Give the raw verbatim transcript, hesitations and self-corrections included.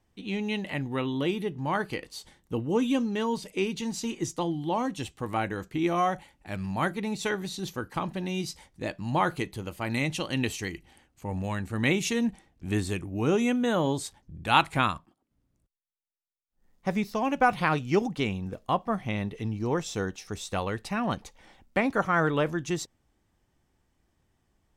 Union and related markets. The William Mills Agency is the largest provider of P R and marketing services for companies that market to the financial industry. For more information, visit william mills dot com. Have you thought about how you'll gain the upper hand in your search for stellar talent? Banker Hire leverages